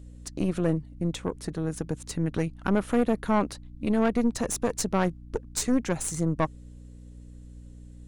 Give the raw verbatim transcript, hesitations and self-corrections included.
Evelyn, interrupted Elizabeth timidly. I'm afraid I can't. You know, I didn't expect to buy but two dresses in Boston.